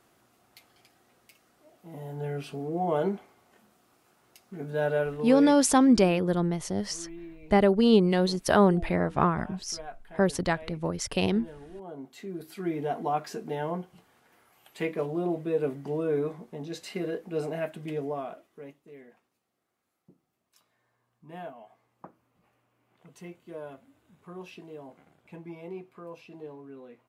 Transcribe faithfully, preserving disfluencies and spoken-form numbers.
And there's one. Move that out of the You'll way. know someday, little missus, Three, that a ween knows its own pair of arms. Her seductive voice came. One, two, three, that locks it down. Take a little bit of glue and just hit it. Doesn't have to be a lot. Right there. Now, we'll take uh, pearl chenille. Can be any pearl chenille, really.